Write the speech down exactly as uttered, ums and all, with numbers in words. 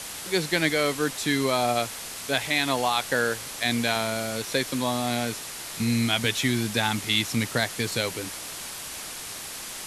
I'm just gonna go over to uh, the Hannah locker and uh, say something like, mm, I bet you was a dime piece. Let me crack this open.